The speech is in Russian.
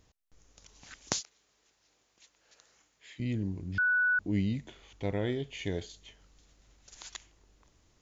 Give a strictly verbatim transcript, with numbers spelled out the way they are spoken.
фильм джон уик вторая часть